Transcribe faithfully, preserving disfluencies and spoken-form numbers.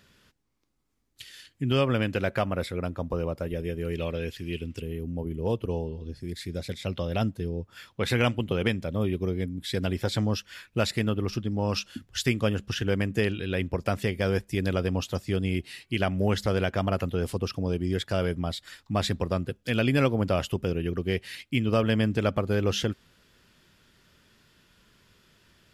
Indudablemente la cámara es el gran campo de batalla a día de hoy a la hora de decidir entre un móvil u otro, o decidir si das el salto adelante, o, o es el gran punto de venta, ¿no? Yo creo que si analizásemos las keynote de los últimos pues, cinco años posiblemente, la importancia que cada vez tiene la demostración y, y la muestra de la cámara, tanto de fotos como de vídeo, es cada vez más, más importante. En la línea lo comentabas tú, Pedro, yo creo que indudablemente la parte de los selfies